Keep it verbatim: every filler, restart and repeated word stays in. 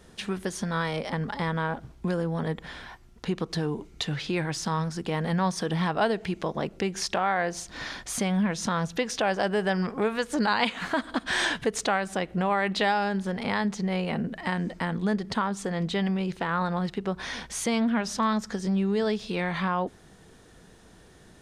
Rufus and I and Anna really wanted people to, to hear her songs again, and also to have other people like big stars sing her songs. Big stars other than Rufus and I, but stars like Norah Jones and Anthony and, and, and Linda Thompson and Jimmy Fallon, all these people sing her songs, because then you really hear how